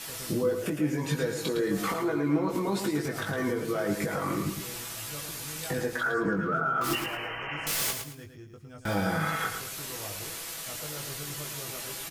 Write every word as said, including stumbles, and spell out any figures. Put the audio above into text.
where figures into that story prominently, mo- mostly as a kind of like, um, as a kind of, um, uh,